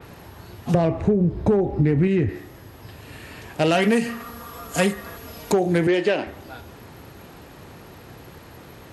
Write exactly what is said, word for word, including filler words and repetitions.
ដល់ភូមិគោកនាវាឥឡូវនេះអីគោកនាវាចឹង